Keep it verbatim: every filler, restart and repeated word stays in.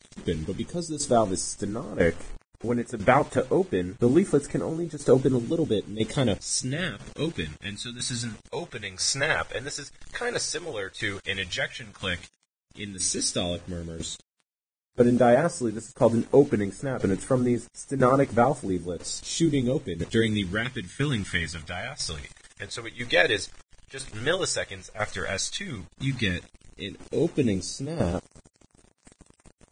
open, but because this valve is stenotic, when it's about to open, the leaflets can only just open a little bit, and they kind of snap open. And so this is an opening snap, and this is kind of similar to an ejection click in the systolic murmurs. But in diastole, this is called an opening snap, and it's from these stenotic valve leaflets shooting open during the rapid filling phase of diastole. And so what you get is, just milliseconds after S two, you get an opening snap